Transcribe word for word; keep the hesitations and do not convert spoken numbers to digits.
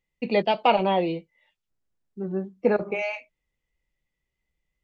bicicleta para nadie. Entonces creo que